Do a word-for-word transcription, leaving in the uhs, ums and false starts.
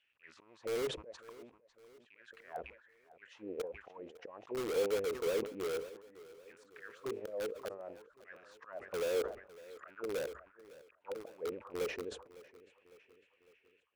His hands between his cap, which he wore poised jauntily over his right ear, and scarcely held on by the strap below, under lip, awaiting permission to speak.